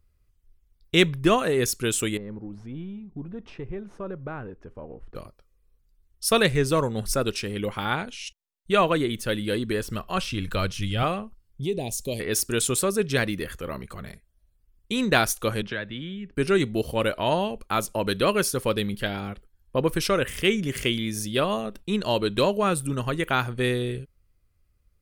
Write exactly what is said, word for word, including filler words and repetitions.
ابداع اسپرسوی امروزی حدود چهل سال بعد اتفاق افتاد. سال هزار و نهصد و چهل و هشت یه آقای ایتالیایی به اسم آشیل گاجریا یه دستگاه اسپرسو ساز جدید اختراع میکنه. این دستگاه جدید به جای بخار آب از آب داغ استفاده میکرد و با فشار خیلی خیلی زیاد این آب داغ رو از دونه های قهوه